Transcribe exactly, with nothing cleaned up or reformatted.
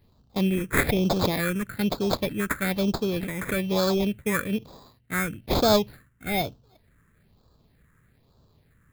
and the exchanges are in the countries that you're traveling to is also very important. Um, so, uh,